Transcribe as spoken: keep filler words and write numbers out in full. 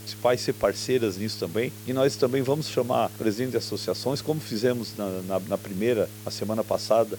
municipais ser parceiras nisso também, e nós também vamos chamar presidentes de associações, como fizemos na, na, na primeira, a semana passada,